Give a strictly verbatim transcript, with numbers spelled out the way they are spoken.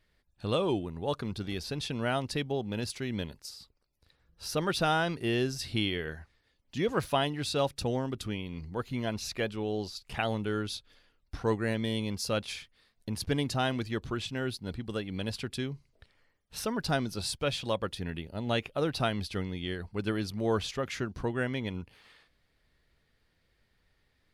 Hello, and welcome to the Ascension Roundtable Ministry Minutes. Summertime is here. Do you ever find yourself torn between working on schedules, calendars, programming, and such, and spending time with your parishioners and the people that you minister to? Summertime is a special opportunity, unlike other times during the year where there is more structured programming and